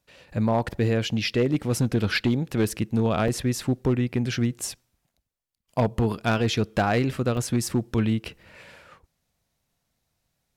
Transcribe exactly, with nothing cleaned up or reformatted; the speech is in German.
eine marktbeherrschende Stellung, was natürlich stimmt, weil es gibt nur eine Swiss Football League in der Schweiz. Aber er ist ja Teil von dieser Swiss Football League.